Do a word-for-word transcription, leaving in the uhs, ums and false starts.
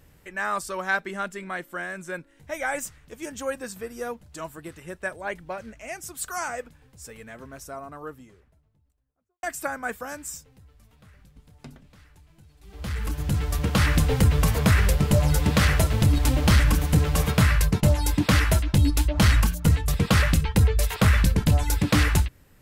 Now, so happy hunting, my friends, and hey guys, if you enjoyed this video, don't forget to hit that like button and subscribe so you never miss out on a review. Until next time, my friends.